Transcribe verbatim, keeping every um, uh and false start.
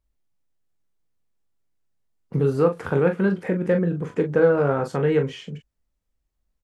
بالظبط، خلي بالك في ناس بتحب تعمل البفتيك ده صينيه، مش مش